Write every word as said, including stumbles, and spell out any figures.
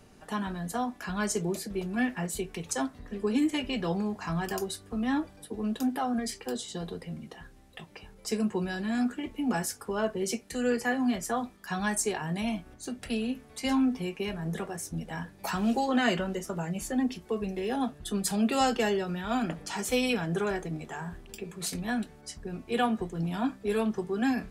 나타나면서 강아지 모습임을 알 수 있겠죠? 그리고 흰색이 너무 강하다고 싶으면 조금 톤 다운을 시켜주셔도 됩니다. 이렇게요. 지금 보면은 클리핑 마스크와 매직 툴을 사용해서 강아지 안에 숲이 투영되게 만들어 봤습니다. 광고나 이런 데서 많이 쓰는 기법인데요, 좀 정교하게 하려면 자세히 만들어야 됩니다. 이렇게 보시면 지금 이런 부분이요, 이런 부분을